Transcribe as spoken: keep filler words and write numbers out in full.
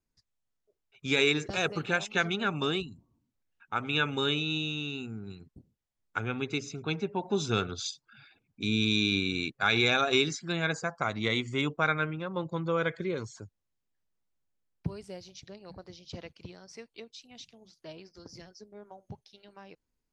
E aí eles. Não É, sei porque acho que como a minha sobrevive. mãe. A minha mãe. A minha mãe tem cinquenta e poucos anos. E aí ela, eles que ganharam esse Atari. E aí veio parar na minha mão quando eu era criança. Pois é, a gente ganhou quando a gente era criança. Eu, eu tinha acho que uns dez, doze anos, e meu irmão um pouquinho maior.